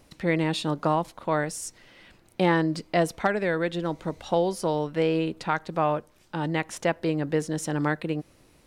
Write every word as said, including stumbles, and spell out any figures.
Superior National Golf Course. And as part of their original proposal, they talked about uh, next step being a business and a marketing